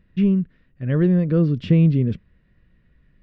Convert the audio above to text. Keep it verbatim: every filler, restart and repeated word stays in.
and everything that goes with changing is